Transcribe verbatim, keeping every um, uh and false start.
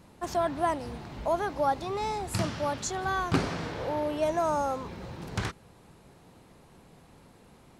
Ja se odbranim. Ove godine sam počela u jednom